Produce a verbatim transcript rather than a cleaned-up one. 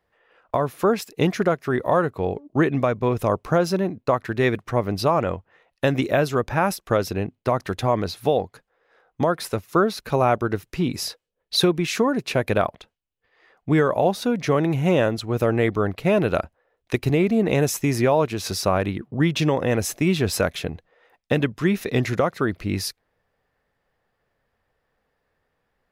Our first introductory article, written by both our president, Doctor David Provenzano, and the Ezra past president, Doctor Thomas Volk, marks the first collaborative piece, so be sure to check it out. We are also joining hands with our neighbor in Canada, the Canadian Anesthesiologists Society Regional Anesthesia Section, and a brief introductory piece